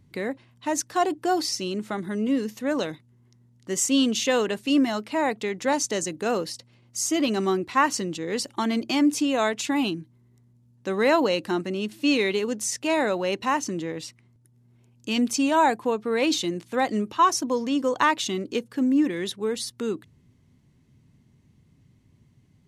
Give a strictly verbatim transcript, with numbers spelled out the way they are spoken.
has cut a ghost scene from her new thriller. The scene showed a female character dressed as a ghost, sitting among passengers on an M T R train. The railway company feared it would scare away passengers. M T R Corporation threatened possible legal action if commuters were spooked.